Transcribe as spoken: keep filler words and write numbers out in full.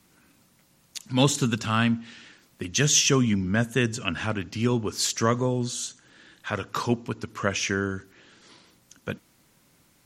Most of the time, they just show you methods on how to deal with struggles, how to cope with the pressure. But